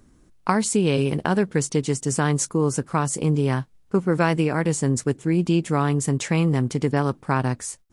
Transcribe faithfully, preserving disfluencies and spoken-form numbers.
R C A and other prestigious design schools across India, who provide the artisans with three D drawings and train them to develop products.